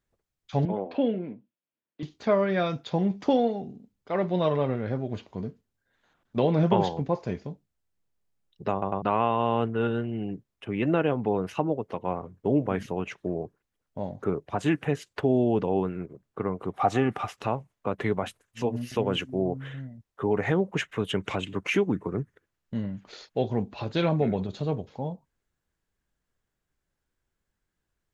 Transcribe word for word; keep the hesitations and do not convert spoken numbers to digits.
어. 정통 이탈리안 정통 까르보나라를 해보고 싶거든. 너는 해보고 싶은 어. 파스타 있어? 나, 나는 저 옛날에 한번 사 먹었다가 너무 음. 맛있어가지고 어. 그 바질 페스토 넣은 그런 그 바질 파스타가 되게 맛있었어가지고 음. 그거를 해 먹고 싶어서 지금 바질도 키우고 있거든. 음. 어, 그럼 바질 한번 음. 먼저 찾아볼까?